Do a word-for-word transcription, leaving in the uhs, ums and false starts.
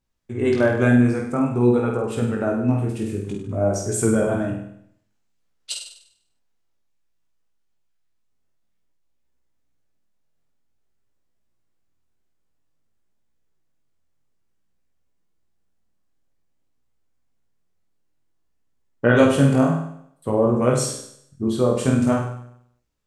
एक लाइफलाइन दे सकता हूँ, दो गलत ऑप्शन पे डालूंगा, फिफ्टी फिफ्टी, बस इससे ज्यादा नहीं। पहला ऑप्शन था सौ और बस, दूसरा ऑप्शन था